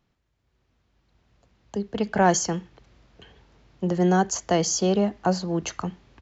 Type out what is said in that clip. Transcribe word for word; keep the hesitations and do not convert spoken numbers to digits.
ты прекрасен двенадцатая серия озвучка